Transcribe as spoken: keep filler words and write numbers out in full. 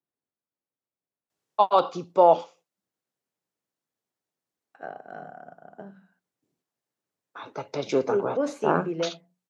O tipo Uhm A t'è piaciuta questa? Impossibile.